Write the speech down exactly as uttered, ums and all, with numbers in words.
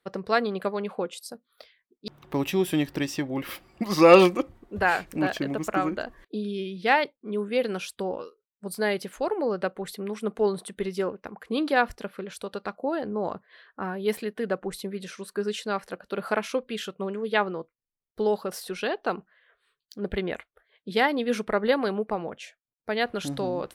в этом плане никого не хочется. И... Получилось у них Трейси Вульф. Жажда. Да, да, это правда. И я не уверена, что, вот зная эти формулы, допустим, нужно полностью переделывать там книги авторов или что-то такое, но а, если ты, допустим, видишь русскоязычного автора, который хорошо пишет, но у него явно вот плохо с сюжетом, например, я не вижу проблемы ему помочь. Понятно, что угу.